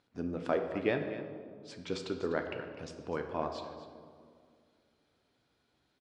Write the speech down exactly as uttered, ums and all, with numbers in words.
Then the fight began, suggested the rector as the boy paused.